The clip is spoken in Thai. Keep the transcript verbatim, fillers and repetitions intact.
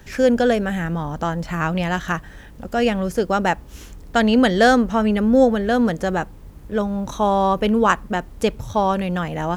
ขึ้นก็เลยมาหาหมอตอนเช้าเนี่ยแหละค่ะแล้วก็ยังรู้สึกว่าแบบตอนนี้เหมือนเริ่มพอมีน้ำมูกมันเริ่มเหมือนจะแบบลงคอเป็นหวัดแบบเจ็บคอหน่อยๆแล้ว